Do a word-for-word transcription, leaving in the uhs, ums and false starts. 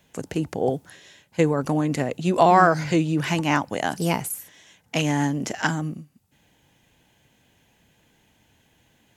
with people who are going to, you are who you hang out with. Yes. And um,